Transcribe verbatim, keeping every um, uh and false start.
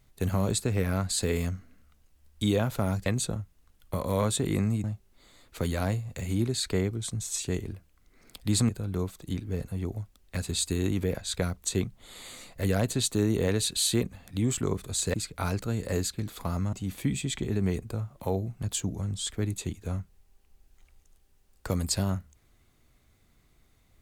Den højeste herre sagde: I er faktisk danser, og også inde i mig, for jeg er hele skabelsens sjæl. Ligesom der luft, ild, vand og jord er til stede i hver skabt ting, er jeg til stede i alles sind, livsluft og særligt aldrig adskilt fra mig de fysiske elementer og naturens kvaliteter. Kommentar.